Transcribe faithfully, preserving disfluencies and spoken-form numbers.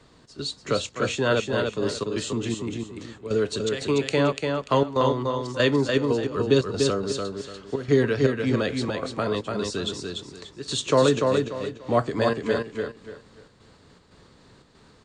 Trust, trust, trusting out a for the solutions you need. Whether it's a checking account, home loan, savings goal, or business service, we're here to help you make smart financial decisions. This is Charlie, Charlie, Market Manager.